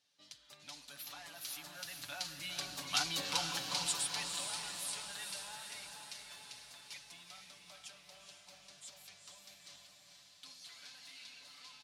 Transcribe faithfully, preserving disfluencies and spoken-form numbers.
Non per fare la figura del bambino, ma mi pongo con sospetto la mansione dell'Ari, che ti manda un bacio al volo con un soffietto.